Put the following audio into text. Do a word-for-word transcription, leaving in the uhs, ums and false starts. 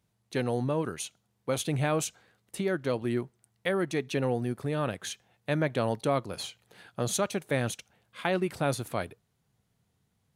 General Motors, Westinghouse, T R W, Aerojet General Nucleonics, and McDonnell Douglas, on such advanced, highly classified